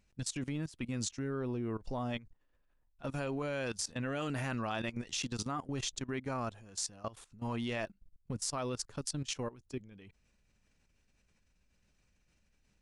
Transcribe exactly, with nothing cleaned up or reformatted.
Mister Venus begins drearily replying, of her words, in her own handwriting, that she does not wish to regard herself, nor yet, when Silas cuts him short with dignity.